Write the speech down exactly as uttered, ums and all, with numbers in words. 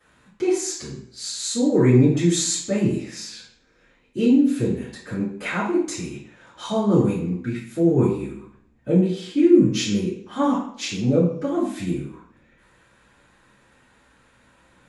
Distance soaring into space, infinite concavity hollowing before you and hugely arching above you.